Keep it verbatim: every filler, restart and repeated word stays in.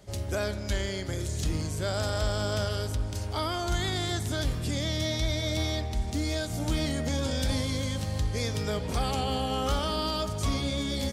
The name is Jesus, our risen King. Yes, we believe in the power